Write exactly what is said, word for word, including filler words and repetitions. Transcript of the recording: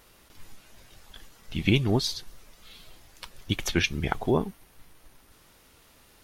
Die Venus liegt zwischen Merkur